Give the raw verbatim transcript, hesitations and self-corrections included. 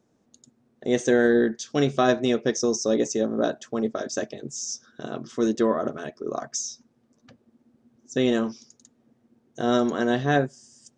I guess there are twenty-five neopixels, so I guess you have about twenty-five seconds uh, before the door automatically locks. So, you know, um, and I have